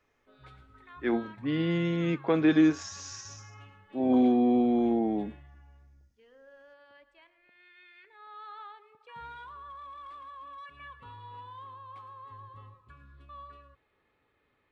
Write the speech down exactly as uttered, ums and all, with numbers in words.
Eu vi quando eles... O...